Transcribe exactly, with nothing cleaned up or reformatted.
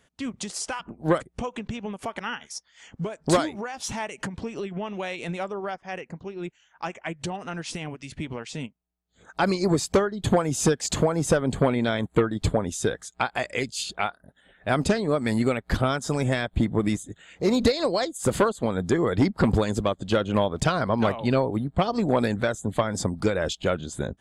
Dude, just stop right. poking people in the fucking eyes. But two right. refs had it completely one way, and the other ref had it completely... Like, I don't understand what these people are seeing. I mean, it was thirty twenty-six, twenty-seven twenty-nine, thirty twenty-six. I, I, it's, I, I'm telling you what, man, you're going to constantly have people... these. And Dana White's the first one to do it. He complains about the judging all the time. I'm no. like, you know, you probably want to invest in finding some good-ass judges then.